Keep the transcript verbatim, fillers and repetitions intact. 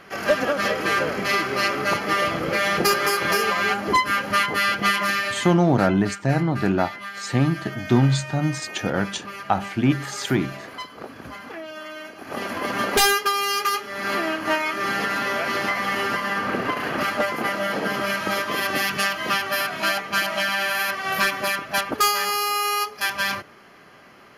Sono ora all'esterno della Saint Dunstan's Church a Fleet Street.